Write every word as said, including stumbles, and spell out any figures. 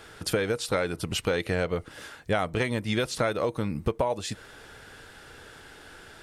twee wedstrijden te bespreken hebben. Ja, brengen die wedstrijden ook een bepaalde situatie